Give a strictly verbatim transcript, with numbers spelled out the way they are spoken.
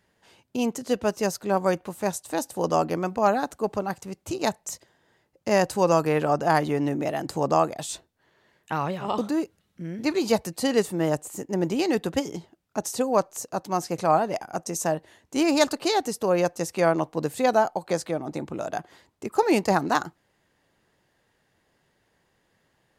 Inte typ att jag skulle ha varit på festfest två dagar, men bara att gå på en aktivitet eh, två dagar i rad är ju numera än två dagars. Ja, ja. Och då, mm. det blir jättetydligt för mig att nej, men det är en utopi. Att tro att, att man ska klara det. Att det, är så här, det är helt okej att det står i att jag ska göra något både fredag och jag ska göra någonting på lördag. Det kommer ju inte hända.